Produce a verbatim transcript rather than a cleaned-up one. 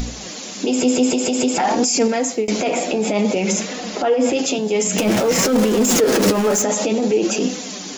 These are instruments with tax incentives. Policy changes can also be instilled to promote sustainability.